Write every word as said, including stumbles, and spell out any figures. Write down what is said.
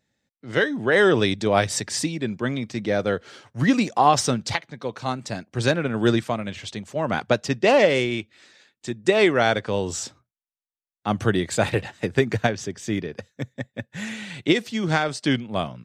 Very rarely do I succeed in bringing together really awesome technical content presented in a really fun and interesting format. But today, today, Radicals, I'm pretty excited. I think I've succeeded. If you have student loans,